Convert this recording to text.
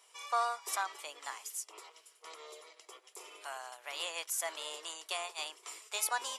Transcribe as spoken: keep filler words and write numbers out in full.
for something nice. Hooray, it's a mini game. This one needs